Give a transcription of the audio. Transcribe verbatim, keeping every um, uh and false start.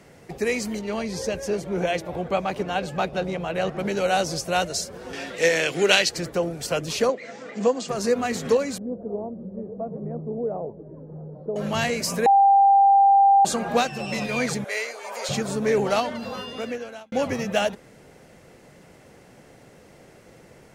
três milhões e setecentos mil reais para comprar maquinários, máquina da linha amarela, para melhorar as estradas é, rurais que estão em estado de chão. E vamos fazer mais dois mil quilômetros de pavimento rural. São mais três... São quatro bilhões e meio investidos no meio rural para melhorar a mobilidade.